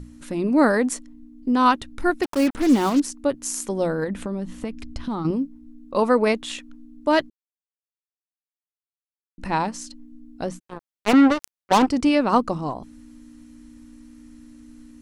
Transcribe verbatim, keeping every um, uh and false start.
Profane words, not perfectly pronounced but slurred from a thick tongue, over which, but passed, a tremendous quantity of alcohol.